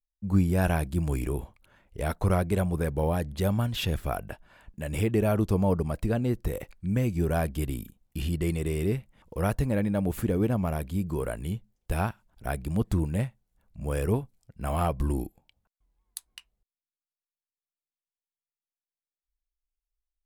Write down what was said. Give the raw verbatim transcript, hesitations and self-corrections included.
Ngui ya rangi mũirũ ya kũrangĩra mũthemba wa German Shepherd na nĩ hĩndĩ ĩrarutwo maũndũ matiganĩte megiĩ ũrangĩri. Ihinda-inĩ rĩrĩ ũrateng'erania na mũbira wĩna marangi ngũrani ta rangi mũtune, mwerũ na wa blue.